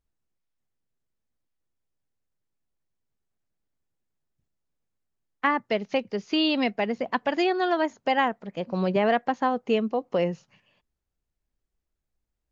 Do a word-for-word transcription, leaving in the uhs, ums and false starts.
Ah, perfecto, sí, me parece. Aparte ya no lo va a esperar, porque como ya habrá pasado tiempo, pues